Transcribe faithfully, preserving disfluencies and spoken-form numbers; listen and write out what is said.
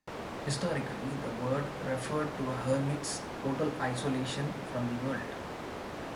Historically, the word referred to a hermit's total isolation from the world.